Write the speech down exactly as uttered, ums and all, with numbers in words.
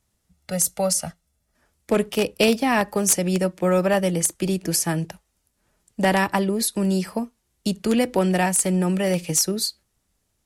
tu esposa, porque ella ha concebido por obra del Espíritu Santo. Dará a luz un hijo, y tú le pondrás el nombre de Jesús,